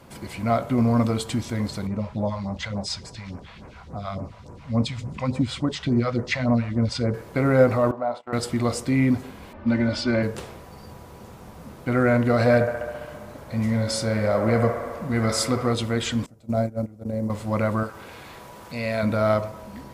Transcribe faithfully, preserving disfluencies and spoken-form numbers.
If you're not doing one of those two things, then you don't belong on channel sixteen. Um, once you once you switch to the other channel, you're going to say Bitterend Harbor Master S V Lustine, and they're going to say Bitterend, go ahead, and you're going to say uh, we have a we have a slip reservation for tonight under the name of whatever, and uh,